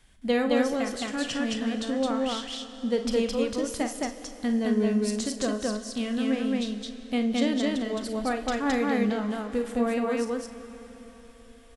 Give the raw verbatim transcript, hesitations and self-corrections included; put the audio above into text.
There was, there was extra china to wash, the table to set, and the rooms to dust and arrange, and Janet was quite tired enough before it was